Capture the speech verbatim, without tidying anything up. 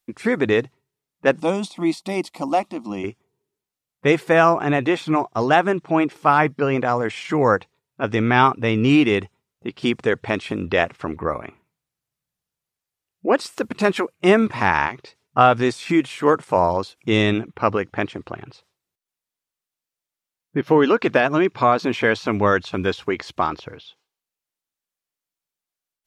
contributed that those three states collectively, they fell an additional eleven point five billion dollars short of the amount they needed to keep their pension debt from growing. What's the potential impact of these huge shortfalls in public pension plans? Before we look at that, let me pause and share some words from this week's sponsors.